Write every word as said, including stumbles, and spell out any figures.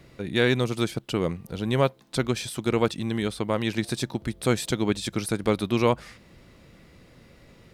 Ja jedną rzecz doświadczyłem, że nie ma czego się sugerować innymi osobami. Jeżeli chcecie kupić coś, z czego będziecie korzystać bardzo dużo,